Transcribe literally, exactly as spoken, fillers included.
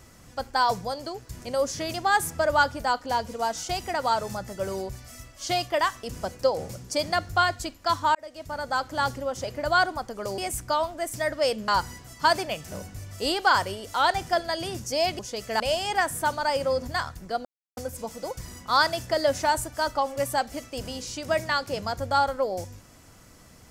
ಇಪ್ಪತ್ತ ಒಂದು. ಇನ್ನು ಶ್ರೀನಿವಾಸ್ ಪರವಾಗಿ ದಾಖಲಾಗಿರುವ ಶೇಕಡವಾರು ಮತಗಳು ಶೇಕಡ ಇಪ್ಪತ್ತು. ಚಿನ್ನಪ್ಪ ಚಿಕ್ಕಹಾಡಗೆ ಪರ ದಾಖಲಾಗಿರುವ ಶೇಕಡವಾರು ಮತಗಳು ಕಾಂಗ್ರೆಸ್ ನಡುವೆ ಹದಿನೆಂಟು. ಈ ಬಾರಿ ಆನೇಕಲ್ನಲ್ಲಿ ಜೆಡಿಎಸ್ ಶೇಕಡ ನೇರ ಸಮರ ಇರೋದನ್ನ ಗಮನಿಸಬಹುದು. ಆನೇಕಲ್ ಶಾಸಕ ಕಾಂಗ್ರೆಸ್ ಅಭ್ಯರ್ಥಿ ಬಿ ಶಿವಣ್ಣಗೆ ಮತದಾರರು